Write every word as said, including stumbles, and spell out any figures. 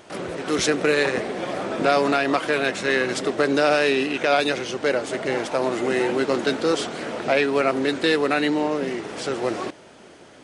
Tú siempre da una imagen estupenda y, y cada año se supera, así que estamos muy, muy contentos. Hay buen ambiente, buen ánimo y eso es bueno.